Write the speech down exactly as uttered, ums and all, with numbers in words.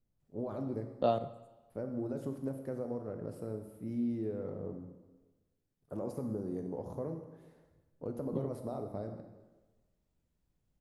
وهو عنده ده. فعلا. فاهم؟ وده شفناه في كذا مره، يعني مثلا في آم، انا اصلا من- يعني مؤخرا قلت اما اجرب مم. اسمع له، فاهم؟